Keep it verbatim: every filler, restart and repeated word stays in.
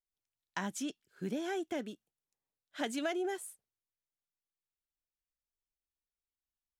味ふれあい旅始まります。